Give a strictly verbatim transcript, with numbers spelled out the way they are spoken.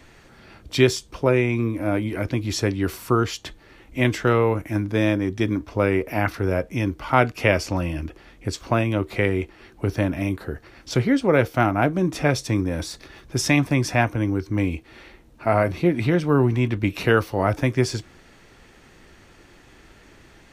just playing, uh, I think you said your first intro, and then it didn't play after that in podcast land. It's playing okay within Anchor. So here's what I found. I've been testing this. The same thing's happening with me. Uh, here, here's where we need to be careful. I think this is